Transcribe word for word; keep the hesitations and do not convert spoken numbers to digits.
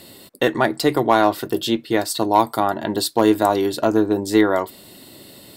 It might take a while for the G P S to lock on and display values other than zero.